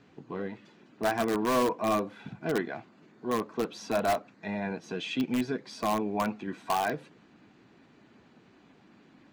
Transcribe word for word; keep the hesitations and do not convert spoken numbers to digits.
blurry. But I have a row of, there we go, row of clips set up, and it says sheet music, song one through five.